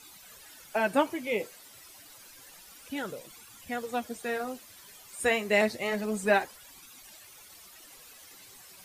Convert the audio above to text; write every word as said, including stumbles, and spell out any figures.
Uh, don't forget, candles. Candles are for sale. Saint Angeles dot